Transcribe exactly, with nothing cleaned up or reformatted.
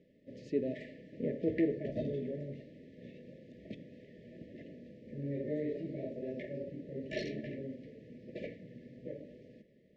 See that? Yeah, feel free to pass on those journals. And we have various keypads that have